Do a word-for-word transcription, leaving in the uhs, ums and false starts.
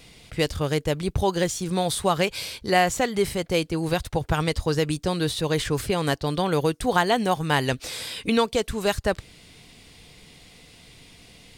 pu être rétabli progressivement en soirée. La salle des fêtes a été ouverte pour permettre aux habitants de se réchauffer en attendant le retour à la normale. Une enquête ouverte à